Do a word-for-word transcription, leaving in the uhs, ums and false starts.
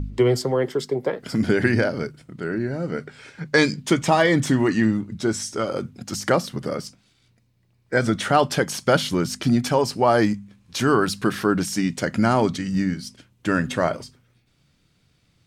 doing some more interesting things. There you have it. There you have it. And to tie into what you just uh, discussed with us, as a trial tech specialist, can you tell us why jurors prefer to see technology used during trials?